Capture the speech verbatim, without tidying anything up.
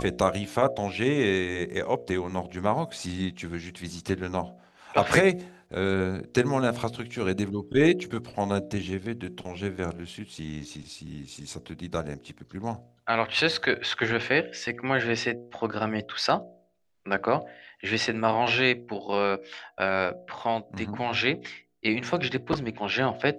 fais Tarifa, Tanger et, et hop, tu es au nord du Maroc si tu veux juste visiter le nord. Parfait. Après, euh, tellement l'infrastructure est développée, tu peux prendre un T G V de Tanger vers le sud si, si, si, si ça te dit d'aller un petit peu plus loin. Alors, tu sais, ce que, ce que je vais faire, c'est que moi, je vais essayer de programmer tout ça. D'accord? Je vais essayer de m'arranger pour euh, euh, prendre des Mhm. congés. Et une fois que je dépose mes congés, en fait,